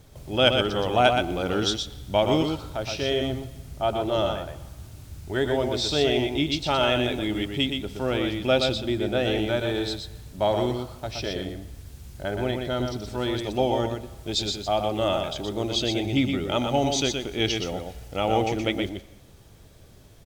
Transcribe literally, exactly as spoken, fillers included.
letters, or Latin letters, Baruch Hashem Adonai. We're going to sing each time that we repeat the phrase, blessed be the name, that is, Baruch Hashem. And when it comes to the phrase, the Lord, this is Adonai. So we're going to sing in Hebrew. I'm homesick for Israel, and I want you to make me